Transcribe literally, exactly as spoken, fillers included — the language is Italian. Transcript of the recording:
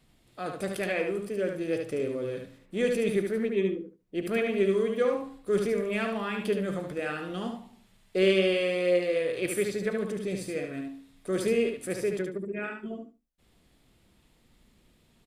attaccherei l'utile al dilettevole. Io ti dico i primi di, i primi di luglio, così uniamo anche il mio compleanno e, e festeggiamo tutti insieme. Così festeggio il compleanno.